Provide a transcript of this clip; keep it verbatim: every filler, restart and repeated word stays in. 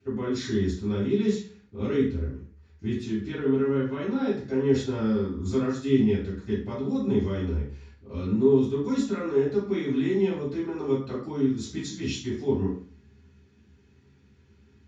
большие становились рейтерами. Ведь Первая мировая война – это, конечно, зарождение, так сказать, подводной войны, но, с другой стороны, это появление вот именно вот такой специфической формы